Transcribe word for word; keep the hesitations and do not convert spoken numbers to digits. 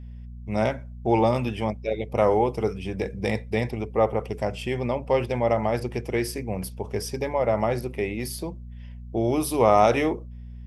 né? Pulando de uma tela para outra de, de- dentro dentro do próprio aplicativo, não pode demorar mais do que três segundos, porque se demorar mais do que isso, o usuário